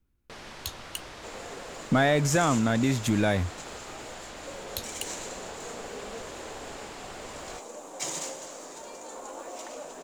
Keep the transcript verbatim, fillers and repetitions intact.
My exam na this July.